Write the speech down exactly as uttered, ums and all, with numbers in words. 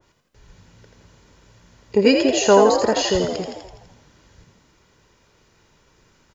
вики шоу страшилки